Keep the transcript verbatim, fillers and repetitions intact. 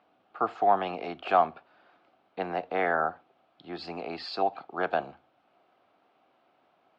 performing a jump in the air using a silk ribbon.